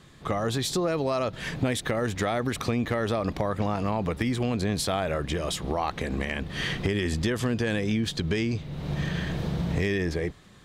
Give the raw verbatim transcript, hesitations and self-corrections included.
Cars, they still have a lot of nice cars, drivers, clean cars out in the parking lot and all, but these ones inside are just rocking, man. It is different than it used to be. It is a